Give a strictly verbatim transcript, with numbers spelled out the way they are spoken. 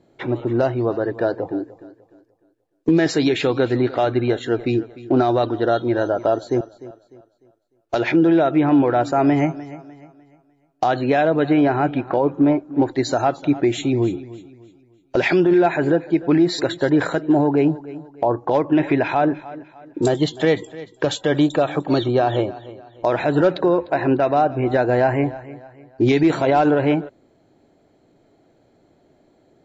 रहमतुल्लाहि व बरकातहू। मैं सैयद शौकत अली कादरी अशरफी उनावा गुजरात मेरा दातार से। अल्हम्दुलिल्लाह अभी हम मोडासा में हैं। आज ग्यारह बजे यहाँ की कोर्ट में मुफ्ती साहब की पेशी हुई। अल्हम्दुलिल्लाह हजरत की पुलिस कस्टडी खत्म हो गई और कोर्ट ने फिलहाल मैजिस्ट्रेट कस्टडी का हुक्म दिया है और हजरत को अहमदाबाद भेजा गया है। ये भी ख्याल रहे